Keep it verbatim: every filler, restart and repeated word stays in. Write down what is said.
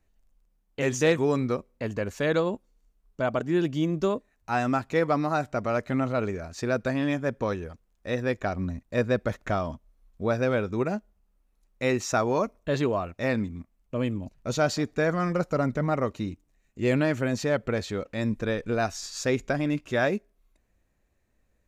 El, el segundo. El tercero. Pero a partir del quinto... Además que vamos a destapar que no es realidad. Si la tahini es de pollo, es de carne, es de pescado o es de verdura, el sabor... Es igual. Es el mismo. Lo mismo. O sea, si ustedes van a un restaurante marroquí y hay una diferencia de precio entre las seis tahinis que hay,